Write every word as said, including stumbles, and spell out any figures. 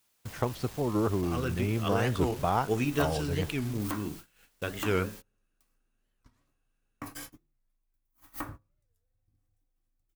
Trump supporter whose name rhymes with bot. Povídat se s někým můžu. Takže